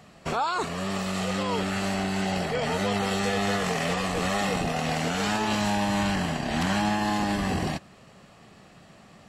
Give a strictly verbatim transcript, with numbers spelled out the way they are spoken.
Ah? Eu vou botar o jeito aí.